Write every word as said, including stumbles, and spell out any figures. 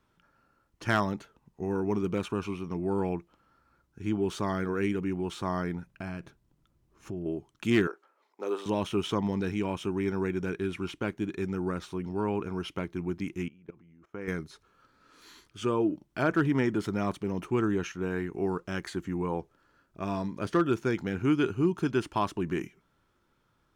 talent or one of the best wrestlers in the world, he will sign, or A E W will sign at Full Gear. Now, this is also someone that he also reiterated that is respected in the wrestling world and respected with the A E W fans. So, after he made this announcement on Twitter yesterday, or X, if you will, um, I started to think, man, who the, who could this possibly be?